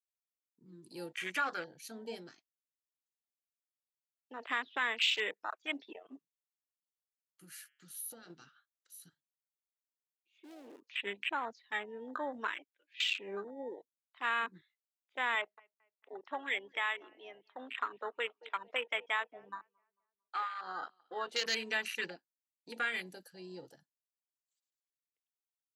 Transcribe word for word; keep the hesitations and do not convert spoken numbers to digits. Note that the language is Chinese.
嗯，有执照的商店买。那它算是保健品？不是，不算吧，不算。需有执照才能购买的食物，它嗯在普通人家里面通常都会常备在家中吗？啊，我觉得应该是的，一般人都可以有的。